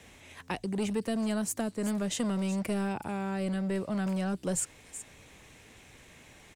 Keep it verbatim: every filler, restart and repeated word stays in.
A když by tam měla stát jenom vaše maminka a jenom by ona měla tlesk,